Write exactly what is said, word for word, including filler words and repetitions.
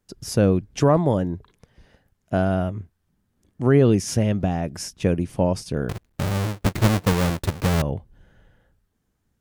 So Drumlin um, really sandbags Jodie Foster. Become the one to go.